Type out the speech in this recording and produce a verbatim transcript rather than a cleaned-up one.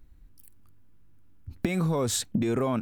Pink horse dey run.